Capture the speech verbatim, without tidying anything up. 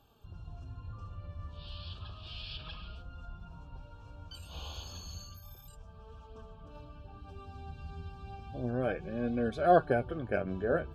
Alright, and there's our captain, Captain Garrett.